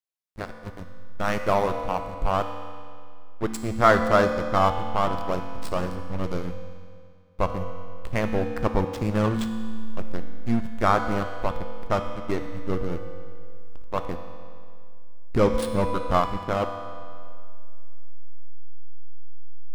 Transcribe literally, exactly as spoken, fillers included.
nine dollar coffee pot, which the entire size of the coffee pot is like the size of one of the fucking Campbell cappuccinos, like the huge goddamn fucking cups you get when you go to a fucking dope smoker coffee shop.